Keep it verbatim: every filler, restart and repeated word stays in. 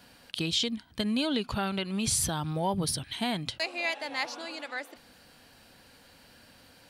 occasion, the newly crowned Miss Samoa was on hand. We're here at the National University